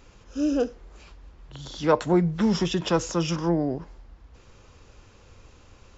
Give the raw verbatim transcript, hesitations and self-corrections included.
Я твою душу сейчас сожру.